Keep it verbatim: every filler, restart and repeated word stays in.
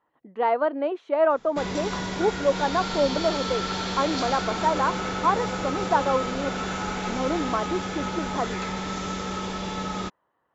ड्रायव्हरने शेअर ऑटोमध्ये खूप लोकांना कोंबले होते आणि मला बसायला फारच कमी जागा उरली होती, म्हणून माझी चिडचिड झाली.